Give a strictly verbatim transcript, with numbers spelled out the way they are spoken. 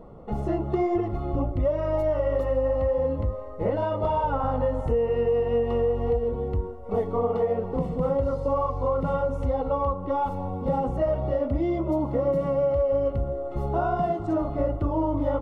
Sentir tu piel, el amanecer, recorrer tu cuerpo con ansia loca y hacerte mi mujer, ha hecho que tú mi amor